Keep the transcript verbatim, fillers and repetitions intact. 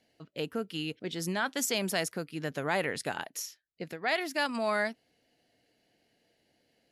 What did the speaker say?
a cookie, which is not the same size cookie that the writers got. If the writers got more,